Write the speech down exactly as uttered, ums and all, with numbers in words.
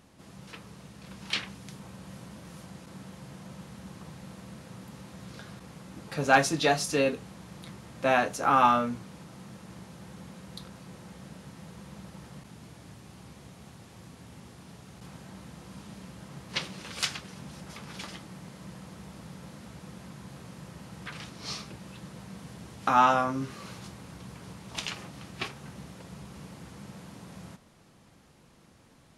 Because I suggested that um, um,